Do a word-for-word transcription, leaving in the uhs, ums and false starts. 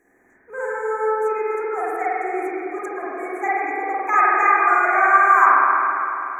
ชีวิตกูจะเปิดเศรษฐีชีวิตกูจะเหมือนเป็นเศรษฐีกูต้องการแน่เลยอ่ะ